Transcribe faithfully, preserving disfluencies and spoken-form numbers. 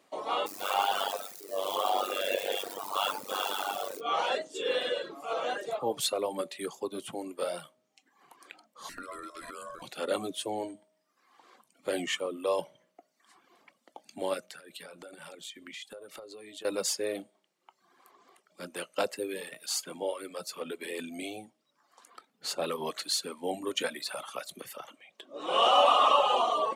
خب سلامتی خودتون و محترمتون و انشالله معطر کردن هرچی بیشتر فضای جلسه و دقت به استماع مطالب علمی. صلوات سوم رو جلی‌تر ختم بفرمایید.